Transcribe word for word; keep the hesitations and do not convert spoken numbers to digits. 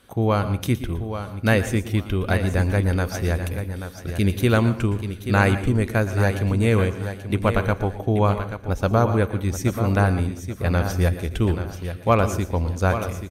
kuwa ni kitu, naye si kitu ajidanganya nafsi yake. Lakini kila mtu na aipime kazi yake mwenyewe, ndipo atakapokuwa na sababu ya kujisifu ndani ya nafsi yake tu, wala si kwa mwenzake.